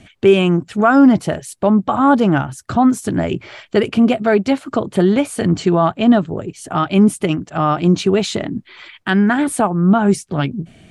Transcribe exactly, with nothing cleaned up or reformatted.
being thrown at us, bombarding us constantly, that it can get very difficult to listen to our inner voice, our instinct, our intuition. And that's our most like